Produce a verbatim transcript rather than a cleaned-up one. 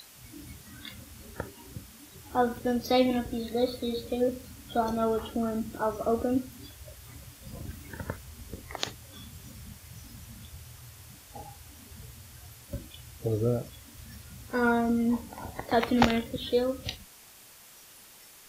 I've been saving up these listers too, so I know which one I'll open. What was that? Um, Captain America's shield.